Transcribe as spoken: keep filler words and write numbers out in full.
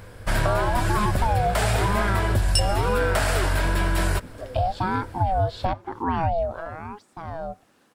Asia, we will ship where you are, so